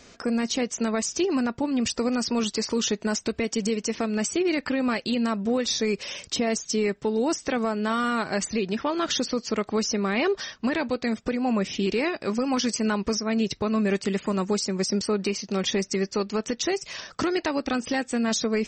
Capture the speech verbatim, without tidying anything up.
Начать с новостей. Мы напомним, что вы нас можете слушать на сто пять и девять эф эм на севере Крыма и на большей части полуострова на средних волнах шестьсот сорок восемь АМ. Мы работаем в прямом эфире. Вы можете нам позвонить по номеру телефона восемь восемьсот десять ноль шесть девятьсот двадцать шесть. Кроме того, трансляция нашего